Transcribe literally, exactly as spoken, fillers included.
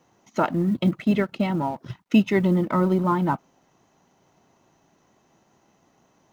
Sutton and Peter Camel featured in an early lineup.